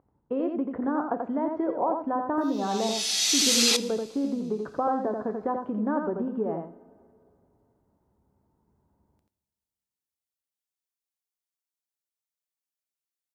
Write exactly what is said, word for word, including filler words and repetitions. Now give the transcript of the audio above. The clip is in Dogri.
एह् दिक्खना असलै च हौसला ढाने आह्ला ऐ कि मेरे बच्चे दी दिक्खभाल दा खर्चा किन्ना बधी गया है।